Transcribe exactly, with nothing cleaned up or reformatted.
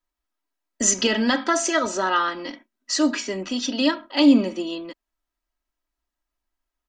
Zegren aṭas iɣeẓran, sugten tikli ayen din.